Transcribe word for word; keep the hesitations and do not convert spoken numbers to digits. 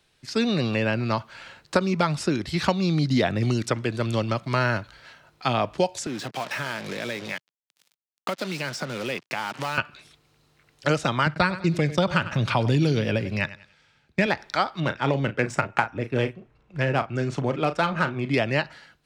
ซึ่งหนึ่งในนั้นเนาะจะมีบางสื่อที่เขามีมีเดียในมือจำเป็นจำนวนมากๆเอ่อพวกสื่อเฉพาะทางหรืออะไรเงี้ยก็จะมีการเสนอเรทการ์ดว่าเออสามารถจ้างอินฟลูเอนเซอร์ผ่านทางเขาได้เลยอะไรอย่างเงี้ยนี่แหละก็เหมือนอารมณ์เหมือนเป็นสังกัดเล็กๆในระดับนึงสมมติเราจ้างผ่านมีเดียเนี้ย